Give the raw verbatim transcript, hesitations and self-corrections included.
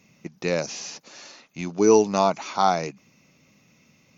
death. You will not hide